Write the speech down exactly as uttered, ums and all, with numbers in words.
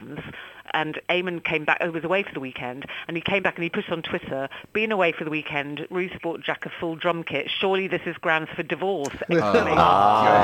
And Eamon came back, oh, was away for the weekend, and he came back and he put on Twitter, been away for the weekend, Ruth bought Jack a full drum kit, surely this is grounds for divorce. Oh.